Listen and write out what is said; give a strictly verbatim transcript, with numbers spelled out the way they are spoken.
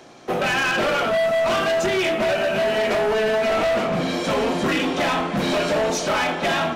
Don't freak out, but don't strike out.